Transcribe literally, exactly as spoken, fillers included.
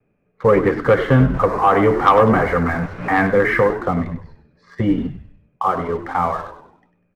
For a discussion of audio power measurements and their shortcomings, see audio power.